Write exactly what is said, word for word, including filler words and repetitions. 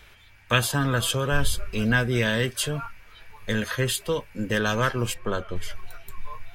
Pasan las horas y nadie ha hecho el gesto de lavar los platos.